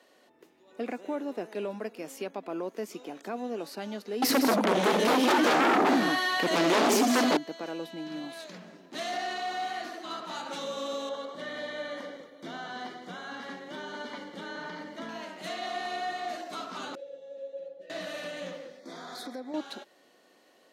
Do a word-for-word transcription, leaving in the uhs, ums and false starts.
El recuerdo de aquel hombre que hacía papalotes y que al cabo de los años le hizo comprender que también es importante para los niños. Su debut